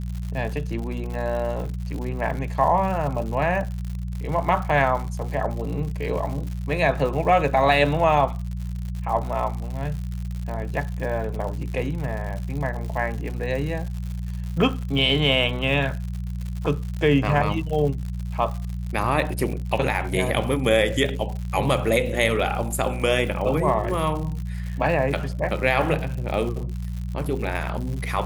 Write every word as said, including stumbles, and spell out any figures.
À, chắc chị Quyên uh, chị Quyên làm thì khó mình quá, kiểu mấp mấp phải không? Xong cái ông vẫn kiểu ổng mấy ngày thường lúc đó người ta lem đúng không? Không mà ông nói à, chắc uh, đầu chị Ký mà tiếng Mai Không Khoan chị em để ý á, rất nhẹ nhàng nha, cực kỳ hay luôn thật đó. Chung ông làm vậy thì ông mới mê chứ ông ông mà blend theo là ông sao ông mê nổi, đúng, đúng không? Bởi vậy thật, thật ra ông là ừ nói chung là ông học